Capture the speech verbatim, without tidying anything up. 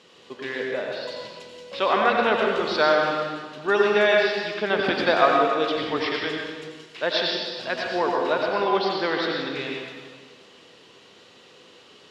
Okay, guys. So I'm not gonna approve of sound. Really, guys, you couldn't fix that audio glitch before shipping. That's just, that's horrible. That's one of the worst things I've ever seen in the game.